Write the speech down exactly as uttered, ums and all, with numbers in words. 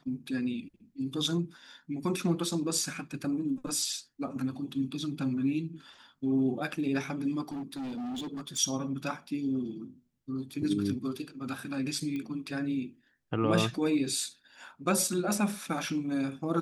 كنت يعني منتظم. ما كنتش منتظم بس حتى تمرين بس، لا ده أنا كنت منتظم تمرين وأكل إلى حد ما. كنت مظبط السعرات بتاعتي وفي نسبة مم. البروتين اللي بدخلها جسمي، كنت يعني حلو أوي. ماشي كويس. بس للأسف عشان حوار